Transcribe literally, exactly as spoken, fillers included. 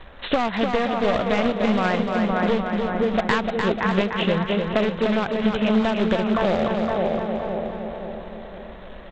Starr had therefore abandoned in mind with the absolute conviction that it did not contain another bit of coal.